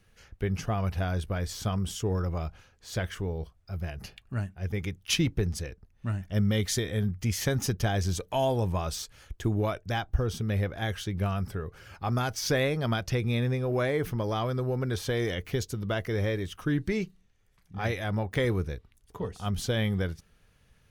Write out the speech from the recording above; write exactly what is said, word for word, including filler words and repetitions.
been traumatized by some sort of a sexual event. Right. I think it cheapens it. Right. And makes it and desensitizes all of us to what that person may have actually gone through. I'm not saying, I'm not taking anything away from allowing the woman to say a kiss to the back of the head is creepy. Yeah. I am okay with it. Of course. I'm saying that it's,